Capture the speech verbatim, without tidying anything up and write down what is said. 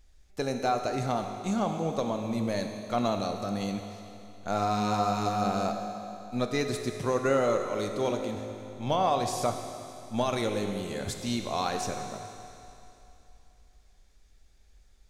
Ajattelen täältä ihan, ihan muutaman nimen Kanadalta, niin ää, no tietysti Brodeur oli tuollakin maalissa, Mario Lemieux, Steve Yzerman.